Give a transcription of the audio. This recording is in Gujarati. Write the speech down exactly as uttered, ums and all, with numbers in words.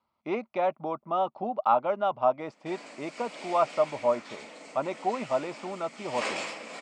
એક કેટબોટમાં ખૂબ આગળના ભાગે સ્થિત એક જ કુવાસ્તંભ હોય છે અને કોઈ હલેસું નથી હોતું.